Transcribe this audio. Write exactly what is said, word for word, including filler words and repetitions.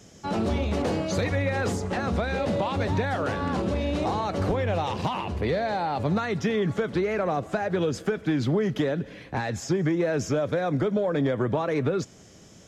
C B S F M, Bobby Darin. Ah, Queen of the Hop, yeah, from nineteen fifty-eight on a fabulous fifties weekend at C B S F M. Good morning, everybody. This